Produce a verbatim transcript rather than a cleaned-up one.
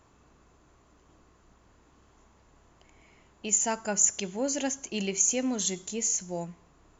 исаковский возраст или все мужики сво